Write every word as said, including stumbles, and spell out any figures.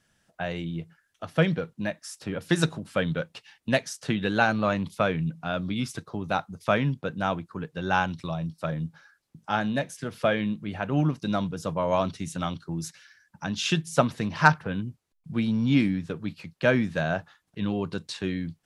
a a phone book next to a physical phone book next to the landline phone. Um, we used to call that the phone, but now we call it the landline phone. And next to the phone, we had all of the numbers of our aunties and uncles. And should something happen, we knew that we could go there in order to